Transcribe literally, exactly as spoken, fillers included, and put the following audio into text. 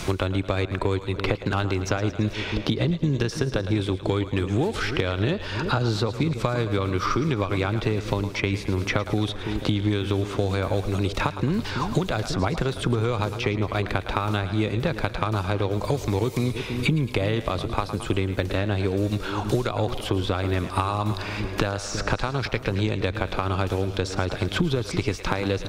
Und dann die beiden goldenen Ketten an den Seiten. Die Enden, das sind dann hier so goldene Wurfsterne. Also es ist auf jeden Fall ja, eine schöne Variante von Jason und Chakos, die wir so vorher auch noch nicht hatten. Und als weiteres Zubehör hat Jay noch ein Katana hier in der Katana-Halterung auf dem Rücken in Gelb, also passend zu dem Bandana hier oben oder auch zu seinem Arm. Das Katana steckt dann hier in der Katana-Halterung, das halt ein zusätzliches Teil ist,